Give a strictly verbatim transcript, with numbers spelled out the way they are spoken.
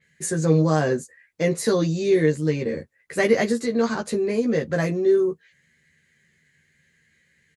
racism was until years later, because I, I just didn't know how to name it, but I knew